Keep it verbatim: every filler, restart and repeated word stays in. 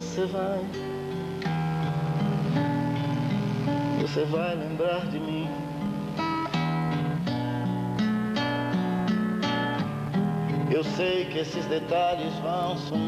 Você vai, você vai lembrar de mim. Eu sei que esses detalhes vão sumir.